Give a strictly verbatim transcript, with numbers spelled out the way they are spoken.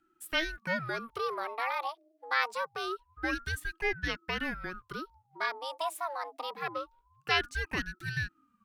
ସେଇଙ୍କ ମନ୍ତ୍ରିମଣ୍ଡଳରେ ବାଜପେୟୀ ବୈଦେଶିକ ବ୍ୟାପାର ମନ୍ତ୍ରୀ ବା ବିଦେଶ ମନ୍ତ୍ରୀ ଭାବେ କାର୍ଯ୍ୟ କରିଥିଲେ।